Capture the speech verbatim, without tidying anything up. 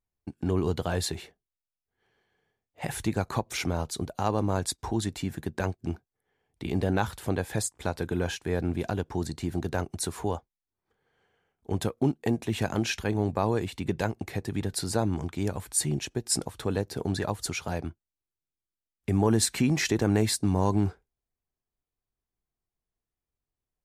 null Uhr dreißig. Heftiger Kopfschmerz und abermals positive Gedanken, die in der Nacht von der Festplatte gelöscht werden, wie alle positiven Gedanken zuvor. Unter unendlicher Anstrengung baue ich die Gedankenkette wieder zusammen und gehe auf Zehenspitzen auf Toilette, um sie aufzuschreiben. Im Moleskine steht am nächsten Morgen: